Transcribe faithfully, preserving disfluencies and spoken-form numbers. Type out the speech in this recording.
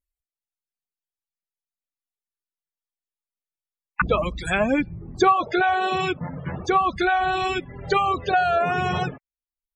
Chocolate! Chocolate! Chocolate! Chocolate!